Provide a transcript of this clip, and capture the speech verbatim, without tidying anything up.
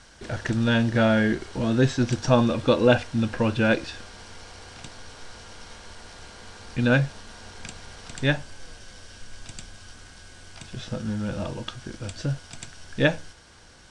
I can then go, well, this is the time that I've got left in the project, you know, yeah, just let me make that look a bit better, yeah.